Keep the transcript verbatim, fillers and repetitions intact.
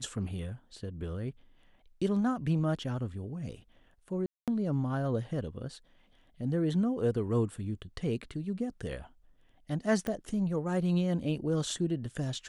from here," said Billy. "It'll not be much out of your way, for it's only a mile ahead of us, and there is no other road for you to take till you get there. And as that thing you're riding in ain't well suited to fast